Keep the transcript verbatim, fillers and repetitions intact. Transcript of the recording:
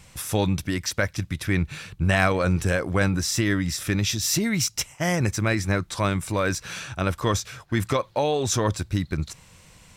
fun to be expected between now and uh, when the series finishes. Series ten, it's amazing how time flies. And of course, we've got all sorts of people